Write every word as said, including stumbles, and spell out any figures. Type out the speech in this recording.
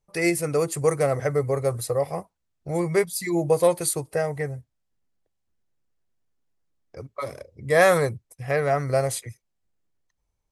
ايه سندوتش برجر، انا بحب البرجر بصراحة. وبيبسي وبطاطس وبتاع وكده. جامد، حلو يا عم، لا انا شايف.